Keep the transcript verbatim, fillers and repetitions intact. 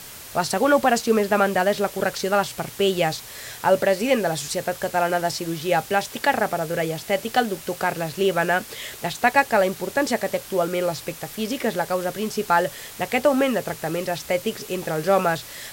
La segona operació més demandada és la correcció de les parpelles. El president de la Societat Catalana de Cirurgia Plàstica, Reparadora i Estètica, el doctor Carles Líbana, destaca que la importància que té actualment l'aspecte físic és la causa principal d'aquest augment de tractaments estètics entre els homes.